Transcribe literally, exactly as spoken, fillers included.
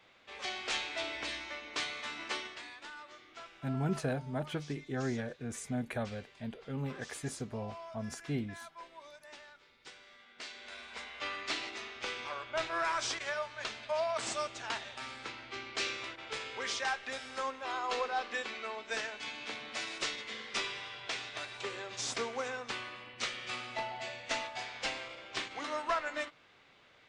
In winter, much of the area is snow-covered and only accessible on skis. I remember how she held me oh so tight. Wish I didn't know now what I didn't know then. Against the wind, we were running in